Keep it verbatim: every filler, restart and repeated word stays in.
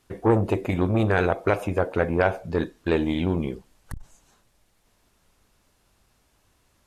el puente que ilumina la plácida claridad del plenilunio.